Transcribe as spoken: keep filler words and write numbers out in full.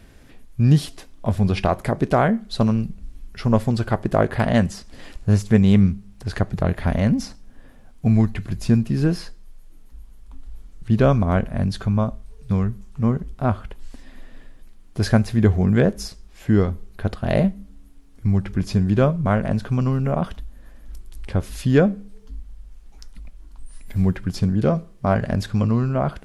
Nicht auf unser Startkapital, sondern schon auf unser Kapital K eins. Das heißt, wir nehmen das Kapital K eins und multiplizieren dieses wieder mal eins Komma null null acht. Das Ganze wiederholen wir jetzt für K drei. Wir multiplizieren wieder mal eins Komma null null acht. K vier. Wir multiplizieren wieder mal eins Komma null null acht.